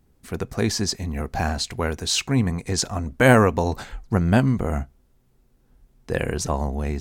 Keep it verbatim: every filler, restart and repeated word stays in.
For the places in your past where the screaming is unbearable, remember, there's always